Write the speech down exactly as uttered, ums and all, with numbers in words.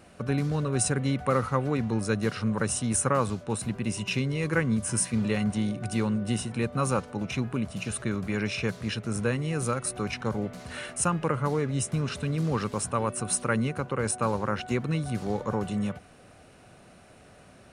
Пантелеймонова Сергей Пороховой был задержан в России сразу после пересечения границы с Финляндией, где он десять лет назад получил политическое убежище, пишет издание закс точка ру. Сам Пороховой объяснил, что не может оставаться в стране, которая стала враждебной его родине.